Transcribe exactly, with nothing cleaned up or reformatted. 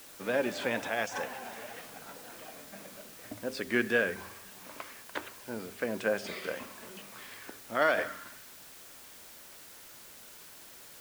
That is fantastic. That's a good day. That is a fantastic day. All right.